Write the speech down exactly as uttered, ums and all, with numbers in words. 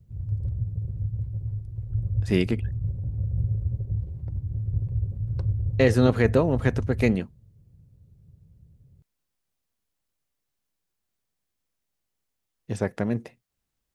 Sí, ¿qué crees? Es un objeto, un objeto pequeño. Exactamente.